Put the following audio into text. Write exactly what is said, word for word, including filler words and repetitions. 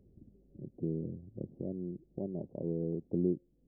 Okay, that's one one of our colleague